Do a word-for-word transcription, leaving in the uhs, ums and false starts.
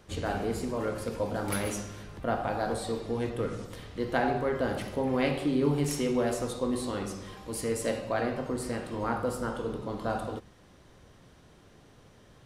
tirar desse valor que você cobra mais para pagar o seu corretor. Detalhe importante, como é que eu recebo essas comissões? Você recebe quarenta por cento no ato da assinatura do contrato